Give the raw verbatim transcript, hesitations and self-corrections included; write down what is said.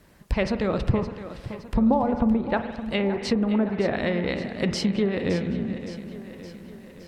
passer det også på, på mål og på meter øh, til nogle af de der øh, antikke øh,